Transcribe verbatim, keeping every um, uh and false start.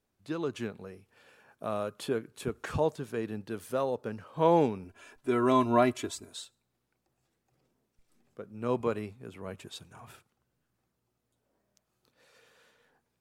diligently uh, to, to cultivate and develop and hone their own righteousness. But nobody is righteous enough.